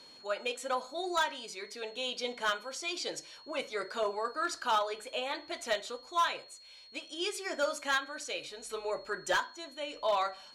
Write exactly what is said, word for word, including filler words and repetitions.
Well, it makes it a whole lot easier to engage in conversations with your coworkers, colleagues, and potential clients. The easier those conversations, the more productive they are,